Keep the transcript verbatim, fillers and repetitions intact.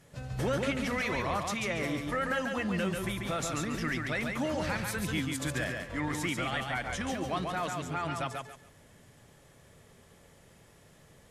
Work injury or R T A, for a no-win, no-fee personal injury claim, call Hanson Hughes today. You'll receive an iPad two or one thousand pounds up.